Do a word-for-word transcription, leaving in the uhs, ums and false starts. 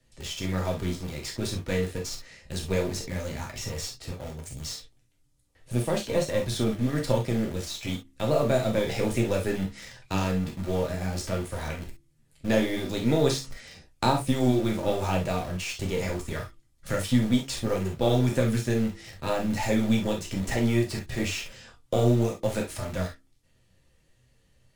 the Streamer Hub, where you can get exclusive benefits as well as early access to all of these. For the first guest episode, we were talking with Street a little bit about healthy living and what it has done for him. Now, like most, I feel we've all had that urge to get healthier. For a few weeks, we're on the ball with everything and how we want to continue to push all of it further.